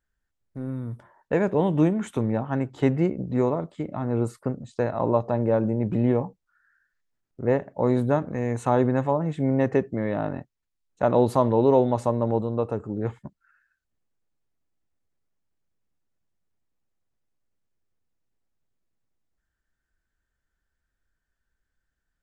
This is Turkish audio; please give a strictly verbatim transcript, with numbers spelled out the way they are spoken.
Hmm. Evet, onu duymuştum ya. Hani kedi diyorlar ki hani rızkın işte Allah'tan geldiğini biliyor ve o yüzden e, sahibine falan hiç minnet etmiyor yani. Sen olsan da olur, olmasan da modunda takılıyor.